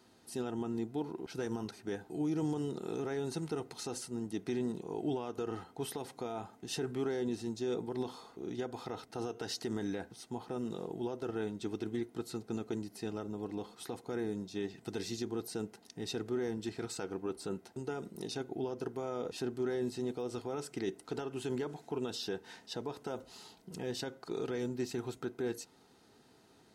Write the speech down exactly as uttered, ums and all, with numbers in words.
Сенлар манны бур шыдай мандыхбе. Уйрымын район земтырық пықсасынынде берін Уладыр, Куславка, Шербю районезінде бұрлық ябықырақ таза таштемелі. Смахран Уладыр районде выдырбелік проценткіна кондицияларны бұрлық. Куславка районде выдыржиде процент, Шербю районде хирықсагыр процент. Онда шак Уладырба Шербю районезіне қалазақ варас келет. Кадар дузем ябық курнашы. Шабақта шак районде сельхозпредприятие